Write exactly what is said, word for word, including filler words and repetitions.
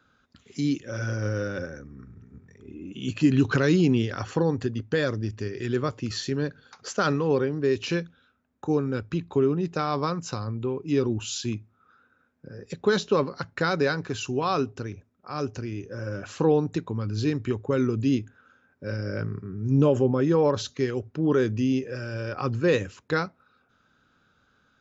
i, eh, i, gli ucraini, a fronte di perdite elevatissime, stanno ora invece con piccole unità avanzando i russi, eh, e questo accade anche su altri, altri eh, fronti, come ad esempio quello di eh, Novomayorsk oppure di eh, Avdiivka,